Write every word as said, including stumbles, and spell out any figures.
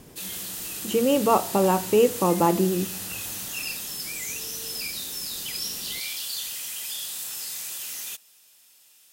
Jimmy bought Falafel for Buddie.